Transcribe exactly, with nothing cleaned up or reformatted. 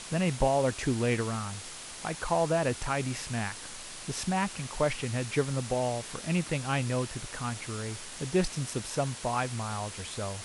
then a ball or two later on. I call that a tidy smack. The smack in question had driven the ball, for anything I know to the contrary, a distance of some five miles or so.